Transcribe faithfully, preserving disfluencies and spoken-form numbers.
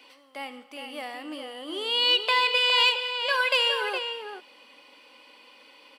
ತಂತಿಯ ಮೀಟದೆ ನುಡಿಯು